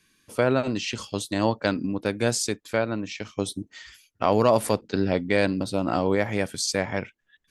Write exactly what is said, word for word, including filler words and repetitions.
فعلا الشيخ حسني، يعني هو كان متجسد فعلا الشيخ حسني، او رأفت الهجان مثلا، او يحيى في الساحر.